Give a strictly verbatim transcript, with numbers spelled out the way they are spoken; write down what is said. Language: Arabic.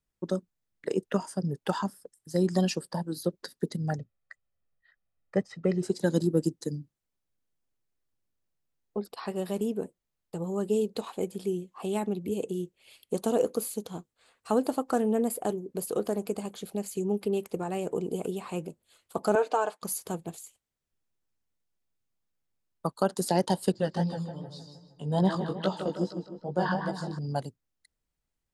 أوضة، لقيت تحفة من التحف زي اللي أنا شفتها بالظبط في بيت الملك. جت في بالي فكرة غريبة جدا. قلت حاجة غريبة. طب هو جايب التحفة دي ليه؟ هيعمل بيها ايه؟ يا ترى ايه قصتها؟ حاولت افكر ان انا اسأله، بس قلت انا كده هكشف نفسي وممكن يكتب عليا يقول لي اي حاجة. فقررت اعرف قصتها بنفسي. فكرت ساعتها في فكرة تانية خالص، إن أنا آخد التحفة دي وأبيعها بنفسي للملك.